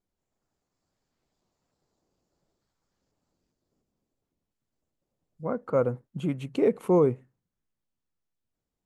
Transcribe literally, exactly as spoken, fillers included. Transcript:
Ué, cara, de, de que que foi?